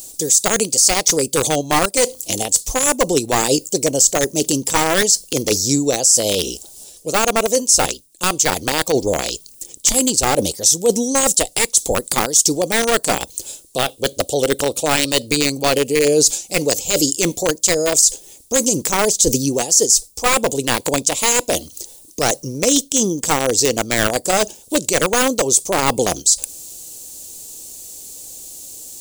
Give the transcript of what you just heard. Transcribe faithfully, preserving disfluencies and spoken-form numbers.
They're starting to saturate their home market, and that's probably why they're going to start making cars in the U S A. With Automotive Insight, I'm John McElroy. Chinese automakers would love to export cars to America, but with the political climate being what it is, and with heavy import tariffs, bringing cars to the U S is probably not going to happen. But making cars in America would get around those problems.